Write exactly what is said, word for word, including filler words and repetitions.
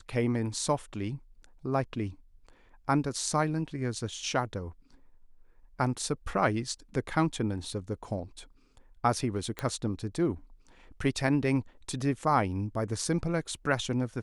came in softly, lightly, and as silently as a shadow, and surprised the countenance of the Comte, as he was accustomed to do, pretending to divine by the simple expression of the